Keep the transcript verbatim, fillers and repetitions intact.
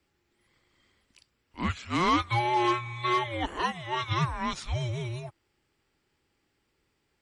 أشهد أن محمدا رسول